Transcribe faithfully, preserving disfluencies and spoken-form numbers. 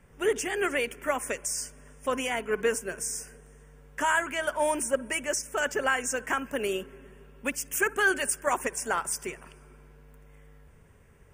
will generate profits for the agribusiness. Cargill owns the biggest fertilizer company, which tripled its profits last year.